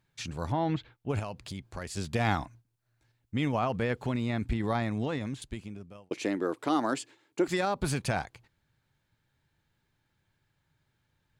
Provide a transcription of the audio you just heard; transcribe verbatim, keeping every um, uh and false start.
for homes would help keep prices down. Meanwhile, Bay of Quinte M P Ryan Williams, speaking to the Belleville Chamber of Commerce, took the opposite tack.